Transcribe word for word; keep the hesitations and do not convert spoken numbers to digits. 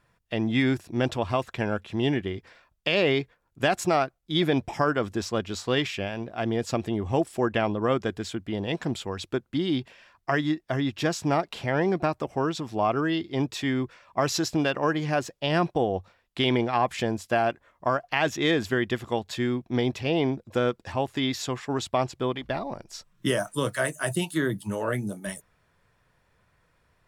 and youth mental health care in our community. A, that's not even part of this legislation. I mean, it's something you hope for down the road that this would be an income source. But B, are you are you just not caring about the horrors of lottery into our system that already has ample gaming options that are, as is, very difficult to maintain the healthy social responsibility balance? Yeah, look, I, I think you're ignoring the main.